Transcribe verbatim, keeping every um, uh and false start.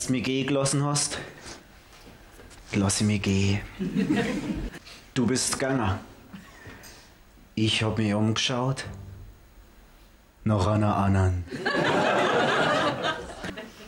du mich gehen gelassen hast, lass ich mich gehen. Du bist gegangen. Ich hab mich umgeschaut. Nach einer anderen.